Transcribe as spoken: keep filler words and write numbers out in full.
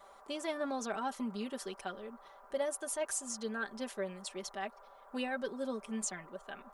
These animals are often beautifully colored, but as the sexes do not differ in this respect, we are but little concerned with them.